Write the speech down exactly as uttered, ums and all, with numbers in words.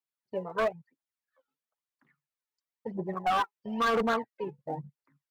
Se mueve. Se llama Normal Feedback.